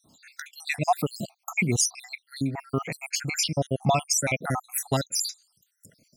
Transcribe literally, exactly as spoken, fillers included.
Previously, we were in a traditional mindset of let's